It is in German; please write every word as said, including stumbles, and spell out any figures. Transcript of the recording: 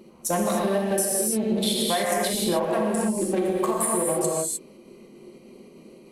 Sandra hört das nicht, weiß nicht, wie laut er Musik über den Kopfhörer soll.